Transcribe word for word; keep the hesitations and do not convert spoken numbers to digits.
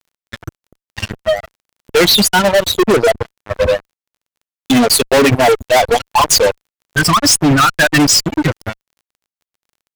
there's just not a lot of studios out there, you know, supporting that, that one concept. There's honestly not that many studios.